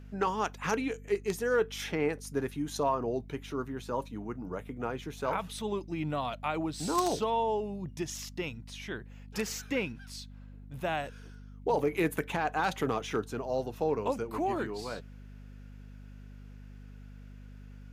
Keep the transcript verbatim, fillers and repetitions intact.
not? How do you, is there a chance that if you saw an old picture of yourself, you wouldn't recognize yourself? Absolutely not. I was no. so distinct, sure, distinct that... Well, it's the cat astronaut shirts in all the photos of that would course. give you away.